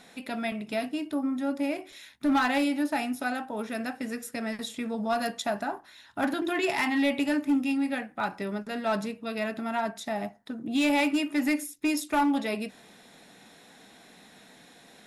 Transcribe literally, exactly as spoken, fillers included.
Recommend किया कि तुम जो थे, तुम्हारा ये जो साइंस वाला पोर्शन था, फिजिक्स केमिस्ट्री, वो बहुत अच्छा था और तुम थोड़ी एनालिटिकल थिंकिंग भी कर पाते हो, मतलब लॉजिक वगैरह तुम्हारा अच्छा है, तो ये है कि फिजिक्स भी स्ट्रांग हो जाएगी।